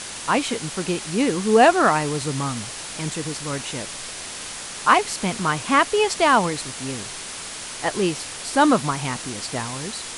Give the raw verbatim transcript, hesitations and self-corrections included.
"I shouldn't forget you, whoever I was among," answered his lordship. "I've spent my happiest hours with you. At least, some of my happiest hours."